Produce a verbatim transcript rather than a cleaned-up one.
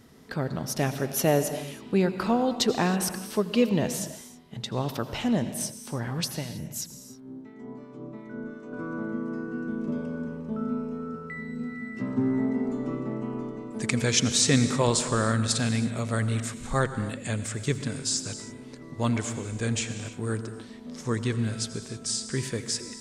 Cardinal Stafford says we are called to ask forgiveness and to offer penance for our sins. The Confession of Sin calls for our understanding of our need for pardon and forgiveness, that wonderful invention, that word forgiveness with its prefix